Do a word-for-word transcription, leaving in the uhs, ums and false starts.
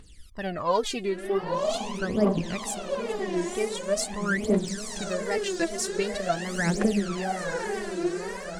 But in all she did for him, she prayed, the executioner who gives restorative to the wretch that has fainted on the rack.